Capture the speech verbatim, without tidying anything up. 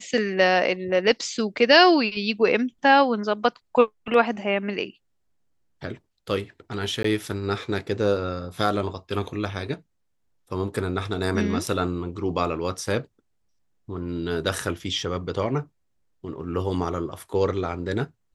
ال- اللبس وكده، وييجوا امتى، ونظبط كل واحد هيعمل ايه. حلو. طيب انا شايف ان احنا كده فعلا غطينا كل حاجة. فممكن ان احنا نعمل امم. مثلا جروب على الواتساب، وندخل فيه الشباب بتوعنا، ونقول لهم على الافكار اللي عندنا.